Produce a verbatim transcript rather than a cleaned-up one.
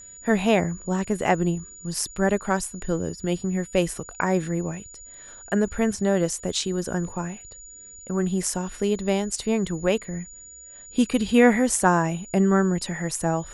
Her hair, black as ebony, was spread across the pillows, making her face look ivory white, and the prince noticed that she was unquiet, and when he softly advanced, fearing to wake her, he could hear her sigh and murmur to herself,